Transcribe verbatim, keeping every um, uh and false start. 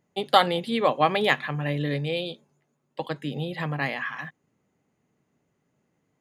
นี่ตอนนี้ที่บอกว่าไม่อยากทำอะไรเลยนี่ ปกตินี่ทำอะไรอะคะ?